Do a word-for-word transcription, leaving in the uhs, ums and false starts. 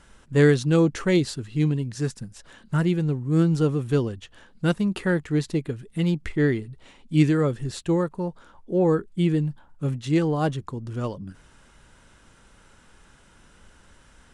There is no trace of human existence, not even the ruins of a village, nothing characteristic of any period, either of historical or even of geological development.